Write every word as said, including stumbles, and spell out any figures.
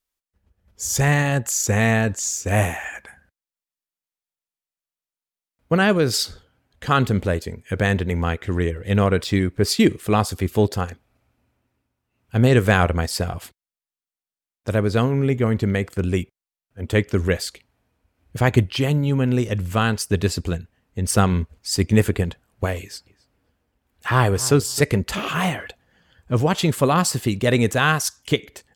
Sad, sad, sad. When I was contemplating abandoning my career in order to pursue philosophy full-time, I made a vow to myself that I was only going to make the leap and take the risk if I could genuinely advance the discipline in some significant ways. I was so sick and tired of watching philosophy getting its ass kicked